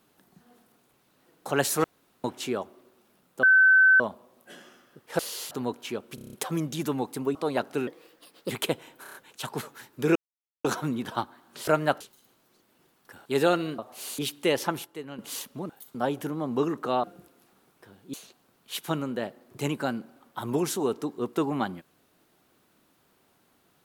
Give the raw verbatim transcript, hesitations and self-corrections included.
콜레스테롤 먹지요. 또 혈도 먹지요. 비타민 D도 먹지. 뭐 또 약들 이렇게 자꾸 늘어갑니다. 혈압약. 예전 이십 대, 삼십 대는 뭐 나이 들으면 먹을까 싶었는데 되니까 안 먹을 수가 없더구만요.